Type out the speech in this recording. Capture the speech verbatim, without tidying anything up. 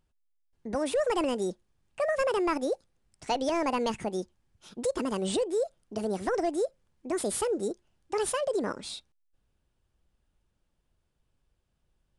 Bonjour Madame Lundi. Comment va Madame Mardi? Très bien Madame Mercredi. Dites à Madame Jeudi de venir vendredi, danser samedi, dans la salle de dimanche.